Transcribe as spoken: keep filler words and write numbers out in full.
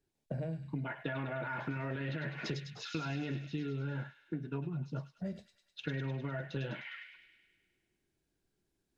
uh-huh. come back down about half an hour later, just flying into uh, into Dublin. So right. straight over to